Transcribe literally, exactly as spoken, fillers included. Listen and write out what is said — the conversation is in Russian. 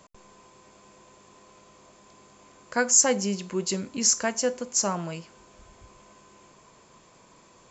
как садить будем искать этот самый